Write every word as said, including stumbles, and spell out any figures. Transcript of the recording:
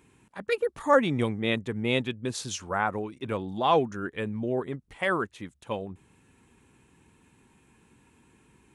I beg your pardon, young man, demanded Missus Rattle in a louder and more imperative tone.